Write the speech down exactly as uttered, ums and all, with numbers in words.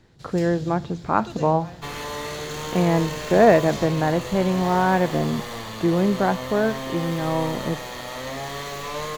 clear as much as possible. And good. I've been meditating a lot. I've been doing breath work, even though it's